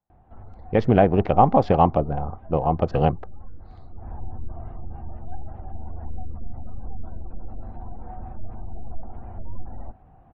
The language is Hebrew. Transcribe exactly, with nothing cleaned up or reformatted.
יש מילה עברית לרמפה או שרמפה זה... לא, רמפה זה רמפ.